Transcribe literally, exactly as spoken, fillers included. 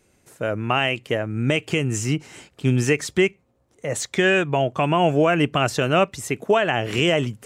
Mike McKenzie, qui nous explique est-ce que, bon, comment on voit les pensionnats, puis c'est quoi la réalité